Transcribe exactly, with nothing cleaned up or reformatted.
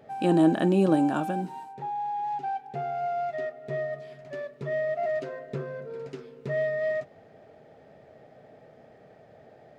in an annealing oven.